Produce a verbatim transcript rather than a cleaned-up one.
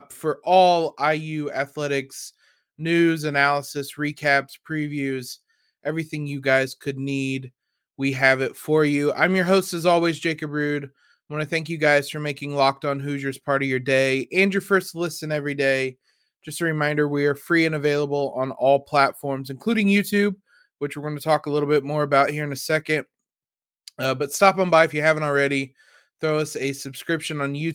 for all I U athletics news, analysis, recaps, previews, everything you guys could need. We have it for you. I'm your host, as always, Jacob Rude. I want to thank you guys for making Locked On Hoosiers part of your day and your first listen every day. Just a reminder, we are free and available on all platforms, including YouTube, which we're going to talk a little bit more about here in a second. Uh, but stop on by if you haven't already. Throw us a subscription on YouTube.